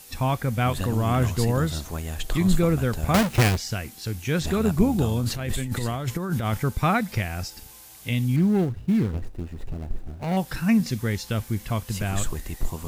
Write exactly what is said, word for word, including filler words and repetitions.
talk about garage doors, you can go to their podcast site. So just go to Google and type in Garage Door Doctor Podcast, and you will hear all kinds of great stuff we've talked about